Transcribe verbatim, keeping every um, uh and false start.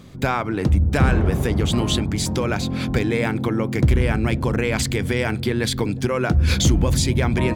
tablet y tal vez ellos no usen pistolas. Pelean con lo que crean, no hay correas que vean quién les controla. Su voz sigue hambrienta